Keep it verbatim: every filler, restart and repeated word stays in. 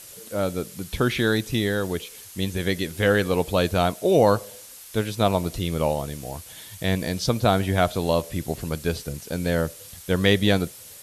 uh, the, the tertiary tier, which means they get very little playtime, or they're just not on the team at all anymore. And and sometimes you have to love people from a distance, and they're they're maybe on the